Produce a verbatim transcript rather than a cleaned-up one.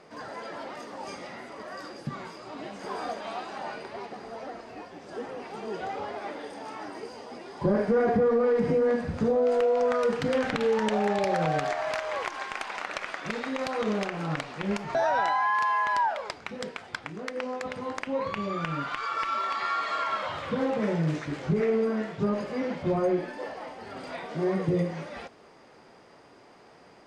Congratulations for champion! Indiana! Six, Layla from Footman. Seven, Kaylin from In-Flight. And in